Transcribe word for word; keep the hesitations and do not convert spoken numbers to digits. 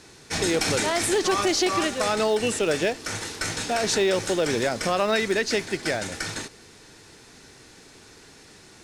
şey yapılabilir. Ben size çok teşekkür ediyorum. Tane olduğu sürece her şey yapılabilir. Yani taranayı bile çektik yani.